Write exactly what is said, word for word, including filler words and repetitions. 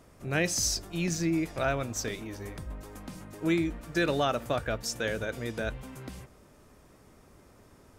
Nice, easy, well, I wouldn't say easy. We did a lot of fuck-ups there that made that